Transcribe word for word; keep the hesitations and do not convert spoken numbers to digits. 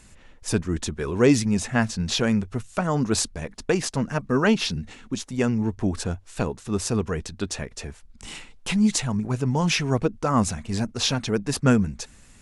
said Rouletabille, raising his hat and showing the profound respect based on admiration which the young reporter felt for the celebrated detective. "Can you tell me whether Monsieur Robert Darzac is at the chateau at this moment?"